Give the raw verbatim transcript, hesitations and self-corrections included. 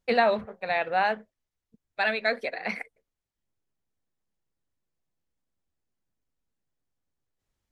Y la voz, porque la verdad, para mí cualquiera.